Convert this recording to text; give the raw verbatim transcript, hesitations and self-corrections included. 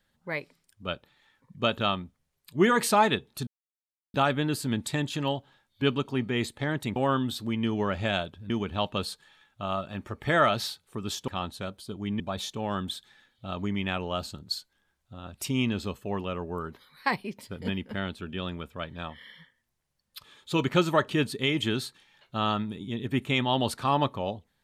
Right. But but um, we're excited to dive into some intentional, biblically based parenting norms we knew were ahead, knew would help us uh, and prepare us for the storm concepts that we knew by storms. Uh, we mean adolescence. Uh, teen is a four-letter word right. that many parents are dealing with right now. So because of our kids' ages, um, it became almost comical